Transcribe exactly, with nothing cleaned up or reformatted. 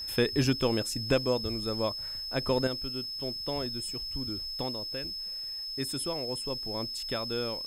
fait. Et je te remercie d'abord de nous avoir accordé un peu de ton temps et de surtout de temps d'antenne. Et ce soir, on reçoit pour un petit quart d'heure